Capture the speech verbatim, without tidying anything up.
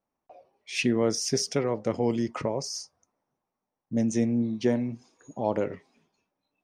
She was Sister of the Holy Cross, Menzingen Order.